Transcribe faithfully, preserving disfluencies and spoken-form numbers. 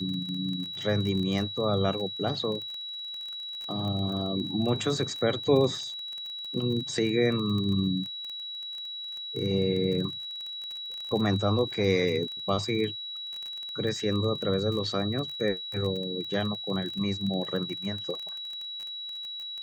rendimiento a largo plazo. Uh, muchos expertos mm, siguen eh, comentando que va a seguir creciendo a través de los años, pero ya no con el mismo rendimiento.